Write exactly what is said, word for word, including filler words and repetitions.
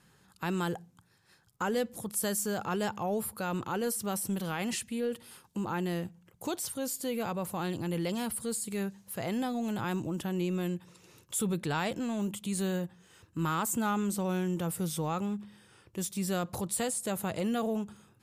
einmal alle Prozesse, alle Aufgaben, alles, was mit reinspielt, um eine kurzfristige, aber vor allen Dingen eine längerfristige Veränderung in einem Unternehmen zu begleiten. Und diese Maßnahmen sollen dafür sorgen, dass dieser Prozess der Veränderung